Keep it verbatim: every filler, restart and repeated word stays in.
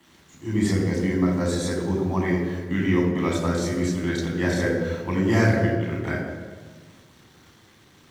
Hyvin selkeästi ymmärtäisi se, että kuinka moni ylioppilas tai sivistyneistön jäsen oli järkyttynyt